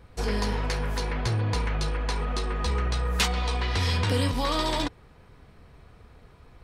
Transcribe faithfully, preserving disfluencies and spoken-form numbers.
But it won't